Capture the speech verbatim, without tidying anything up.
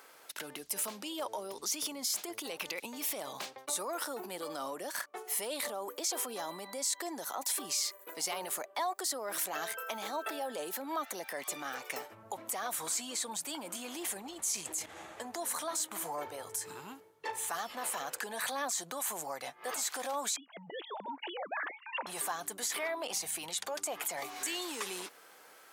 Producten van BioOil zitten een stuk lekkerder in je vel. Zorghulpmiddel nodig? Vegro is er voor jou met deskundig advies. We zijn er voor elke zorgvraag en helpen jouw leven makkelijker te maken. Op tafel zie je soms dingen die je liever niet ziet. Een dof glas bijvoorbeeld. Vaat na vaat kunnen glazen doffer worden. Dat is corrosie. Je vaten beschermen is een Finish Protector. tien juli.